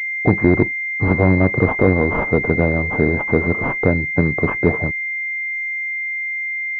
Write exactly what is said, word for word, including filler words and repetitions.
Upiór zwolna prostował swe drgające jeszcze z rozpędnym pośpiechem.